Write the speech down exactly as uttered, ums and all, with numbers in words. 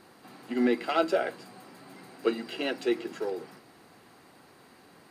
You can make contact, but you can't take control of it.